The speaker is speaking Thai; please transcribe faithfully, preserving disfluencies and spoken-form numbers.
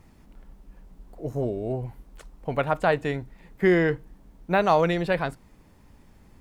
โอ้โหผมประทับใจจริงคือแน่นอนวันนี้ไม่ใช่ครั้ง